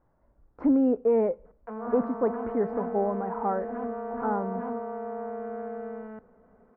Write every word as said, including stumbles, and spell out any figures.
to me, it it just like pierced a hole in my heart. Um,